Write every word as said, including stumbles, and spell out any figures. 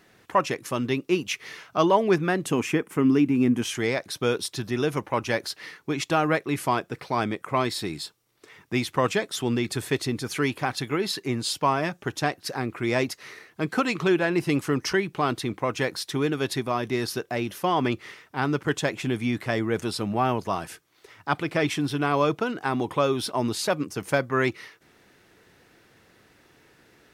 project funding each, along with mentorship from leading industry experts to deliver projects which directly fight the climate crises. These projects will need to fit into three categories: inspire, protect and create, and could include anything from tree planting projects to innovative ideas that aid farming and the protection of U K rivers and wildlife. Applications are now open and will close on the seventh of February.